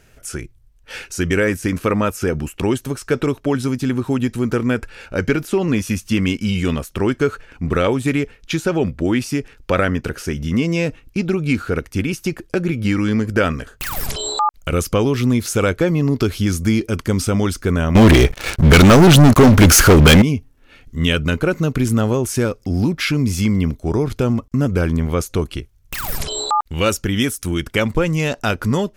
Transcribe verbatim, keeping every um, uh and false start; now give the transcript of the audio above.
Собирается информация об устройствах, с которых пользователь выходит в интернет, операционной системе и ее настройках, браузере, часовом поясе, параметрах соединения и других характеристик агрегируемых данных. Расположенный в сорока минутах езды от Комсомольска-на-Амуре, горнолыжный комплекс Халдами неоднократно признавался лучшим зимним курортом на Дальнем Востоке. Вас приветствует компания «Окно